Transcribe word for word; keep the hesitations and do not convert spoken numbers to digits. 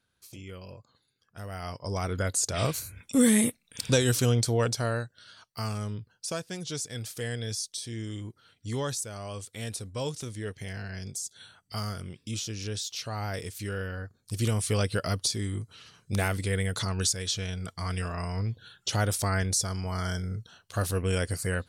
feel about a lot of that stuff. Right. That you're feeling towards her. Um, so I think just in fairness to yourself and to both of your parents, um, you should just try, if you're, if you don't feel like you're up to navigating a conversation on your own, try to find someone, preferably like a therapist